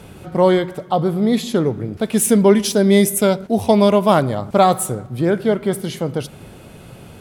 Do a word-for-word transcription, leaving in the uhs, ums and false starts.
Projekt Aby w mieście Lublin. Takie symboliczne miejsce uhonorowania pracy Wielkiej Orkiestry Świątecznej.